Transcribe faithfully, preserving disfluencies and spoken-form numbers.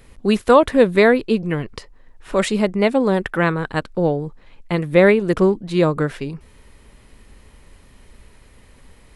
We thought her very ignorant, for she had never learnt grammar at all, and very little geography.